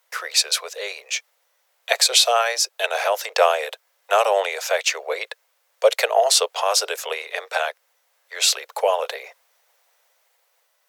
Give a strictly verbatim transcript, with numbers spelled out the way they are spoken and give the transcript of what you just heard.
decreases with age. Exercise and a healthy diet not only affect your weight, but can also positively impact your sleep quality.